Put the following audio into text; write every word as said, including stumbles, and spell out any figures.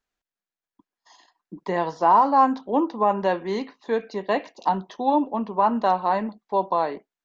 Der Saarland-Rundwanderweg führt direkt an Turm und Wanderheim vorbei.